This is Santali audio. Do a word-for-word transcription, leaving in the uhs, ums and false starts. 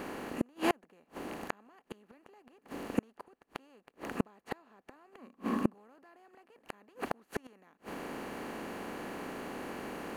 ᱱᱤᱦᱟᱹᱛ ᱜᱮ ᱟᱢᱟᱜ ᱤᱵᱷᱮᱱᱴ ᱞᱟᱹᱜᱤᱫ ᱱᱤᱠᱷᱩᱛ ᱠᱮᱠ ᱵᱟᱪᱷᱟᱣ ᱦᱟᱛᱟᱣ ᱢᱮ᱾ ᱜᱚᱲᱚ ᱫᱟᱲᱮᱭᱟᱢ ᱞᱟᱹᱜᱤᱫ ᱟᱹᱰᱤᱧ ᱠᱩᱥᱤᱭᱮᱱᱟ।